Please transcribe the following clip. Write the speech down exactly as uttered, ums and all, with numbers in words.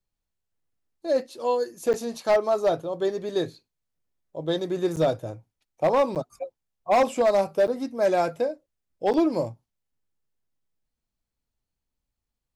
Hiç o sesini çıkarmaz zaten. O beni bilir. O beni bilir zaten. Tamam mı? Sen al şu anahtarı git Melahat'e. Olur mu?